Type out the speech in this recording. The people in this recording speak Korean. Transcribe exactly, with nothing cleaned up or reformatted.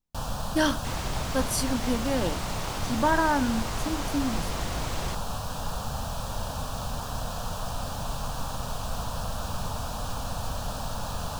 야, 나 지금 되게 기발한 생각 생각났어.